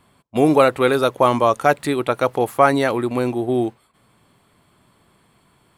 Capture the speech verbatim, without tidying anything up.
Mungu anatueleza kwamba wakati utakapofanya ulimwengu huu